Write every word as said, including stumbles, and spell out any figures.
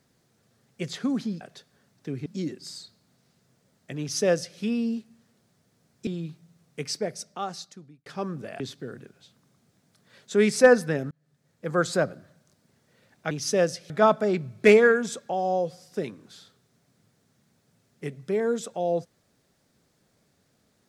It's who he is through his is. And he says he, he expects us to become that. His Spirit is. So he says then, in verse seven, he says, agape bears all things. It bears all things.